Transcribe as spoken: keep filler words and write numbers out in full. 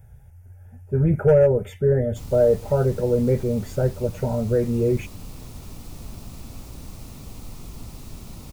The recoil experienced by a particle emitting cyclotron radiation